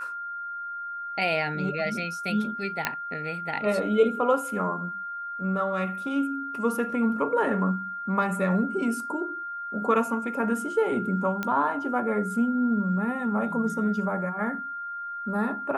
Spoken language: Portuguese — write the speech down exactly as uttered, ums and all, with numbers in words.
É, amiga, a gente tem que E, cuidar, é verdade. é, e ele falou assim, ó, não é que, que você tem um problema, mas é um risco o coração ficar desse jeito. Então vai devagarzinho, né? Vai começando Uhum. devagar, né?